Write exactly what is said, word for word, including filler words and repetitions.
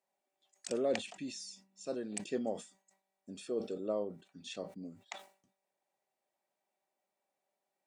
A large piece suddenly came off and filled the loud and sharp noise.